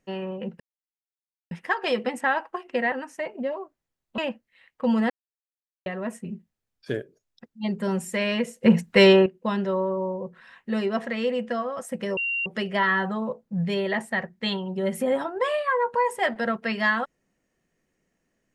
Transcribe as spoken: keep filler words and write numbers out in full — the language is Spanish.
eh, pescado que yo pensaba pues que era, no sé, yo, ¿qué? Como una algo así. Sí. Y entonces, este, cuando lo iba a freír y todo, se quedó pegado de la sartén. Yo decía, Dios mío, no puede ser, pero pegado